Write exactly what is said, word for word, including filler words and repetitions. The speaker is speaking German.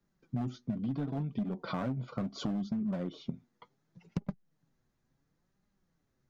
mussten wiederum die lokalen Franzosen weichen.